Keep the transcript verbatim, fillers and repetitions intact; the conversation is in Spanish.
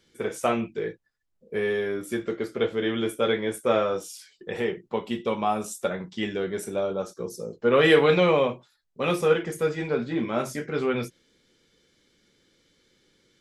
estresante. Eh, siento que es preferible estar en estas eh, poquito más tranquilo en ese lado de las cosas. Pero oye, bueno, bueno saber que estás yendo al gym, ¿ah? Siempre es bueno